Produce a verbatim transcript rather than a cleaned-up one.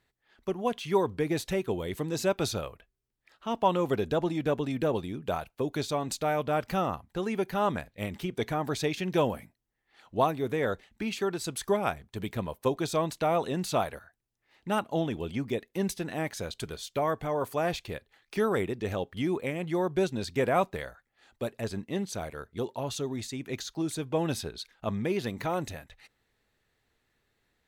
But what's your biggest takeaway from this episode? Hop on over to w w w dot focus on style dot com to leave a comment and keep the conversation going. While you're there, be sure to subscribe to become a Focus on Style Insider. Not only will you get instant access to the Star Power Flash Kit, curated to help you and your business get out there, but as an insider, you'll also receive exclusive bonuses, amazing content,